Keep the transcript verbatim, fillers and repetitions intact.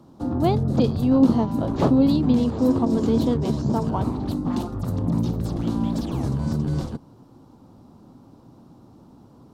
When did you have a truly meaningful conversation with someone?